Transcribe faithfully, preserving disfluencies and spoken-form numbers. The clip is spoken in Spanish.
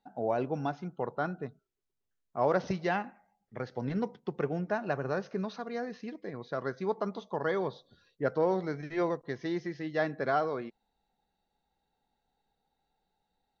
o algo más importante. Ahora sí ya, respondiendo tu pregunta, la verdad es que no sabría decirte. O sea, recibo tantos correos y a todos les digo que sí, sí, sí, ya he enterado y